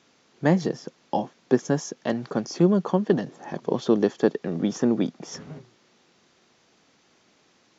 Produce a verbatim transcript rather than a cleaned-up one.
measures of business and consumer confidence have also lifted in recent weeks